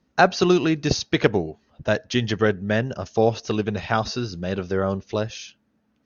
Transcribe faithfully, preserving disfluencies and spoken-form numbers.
Absolutely despicable that gingerbread men are forced to live in houses made of their own flesh.